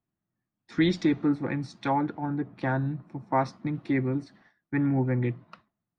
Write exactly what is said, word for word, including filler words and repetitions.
Three staples were installed on the cannon for fastening cables when moving it.